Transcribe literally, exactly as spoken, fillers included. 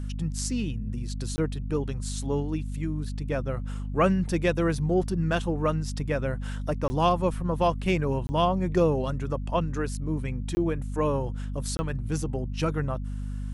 and seen these deserted buildings slowly fuse together, run together as molten metal runs together, like the lava from a volcano of long ago under the ponderous moving to and fro of some invisible juggernaut.